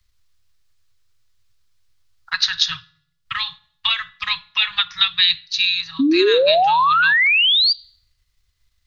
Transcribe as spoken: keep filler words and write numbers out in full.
अच्छा अच्छा, proper proper मतलब एक चीज होती है ना कि जो लोग